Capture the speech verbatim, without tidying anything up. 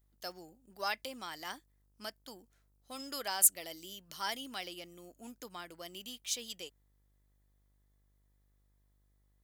ತವು Guatemala ಮತ್ತು ಹೊಂಡುರಾಸ್ಗಳಲ್ಲಿ ಭಾರೀ ಮಳೆಯನ್ನು ಉಂಟುಮಾಡುವ ನಿರೀಕ್ಷೆಯಿದೆ.